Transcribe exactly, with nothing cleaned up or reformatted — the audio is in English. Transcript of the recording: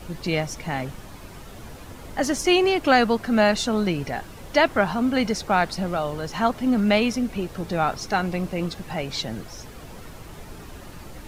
with G S K. As a senior global commercial leader, Deborah humbly describes her role as helping amazing people do outstanding things for patients.